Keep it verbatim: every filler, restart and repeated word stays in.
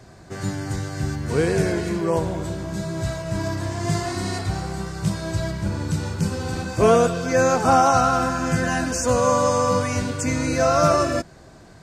where you roam. Put your heart and soul into your